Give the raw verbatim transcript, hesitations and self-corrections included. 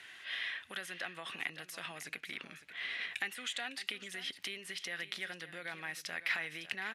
oder sind am Wochenende zu Hause geblieben. Ein Zustand, gegen sich, den sich der regierende Bürgermeister Kai Wegner